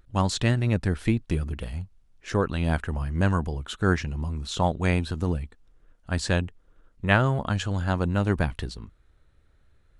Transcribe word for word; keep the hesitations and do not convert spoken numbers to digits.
While standing at their feet the other day, shortly after my memorable excursion among the salt waves of the lake, I said, "Now I shall have another baptism."